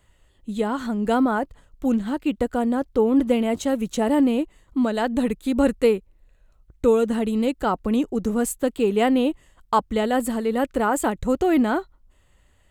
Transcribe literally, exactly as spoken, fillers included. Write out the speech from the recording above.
या हंगामात पुन्हा कीटकांना तोंड देण्याच्या विचाराने मला धडकी भरते. टोळधाडीने कापणी उद्ध्वस्त केल्याने आपल्याला झालेला त्रास आठवतोय ना?